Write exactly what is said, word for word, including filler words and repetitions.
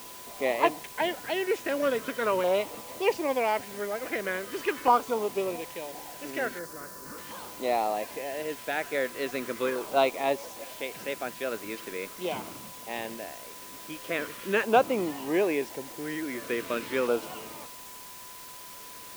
Okay. I, I, I understand why they took it away. There's some other options where like, okay, man, just give Fox the ability to kill. His mm. character is not. Yeah, like uh, his back air isn't completely like as safe on shield as it used to be. Yeah. And uh, he can't. N nothing really is completely safe on shield as